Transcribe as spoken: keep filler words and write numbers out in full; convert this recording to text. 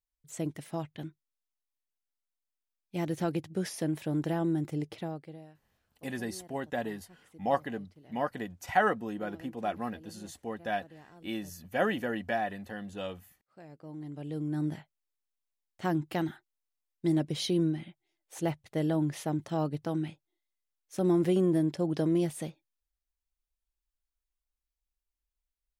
sänkte farten. Jag hade tagit bussen från Drammen till Kragerö. It is a sport that is marketed marketed terribly by the people that run it. This is a sport that is very, very bad in terms of... Sjögången var lugnande. Tankarna, mina bekymmer, släppte långsamt taget om mig. Som om vinden tog dem med sig.